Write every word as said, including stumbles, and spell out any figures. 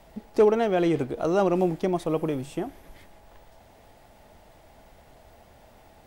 விற்ற உடனே வேலை இருக்குது. அதுதான் ரொம்ப முக்கியமாக சொல்லக்கூடிய விஷயம்.